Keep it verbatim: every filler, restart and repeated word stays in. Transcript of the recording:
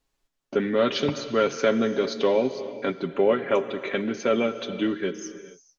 The merchants were assembling their stalls, and the boy helped the candy seller to do his.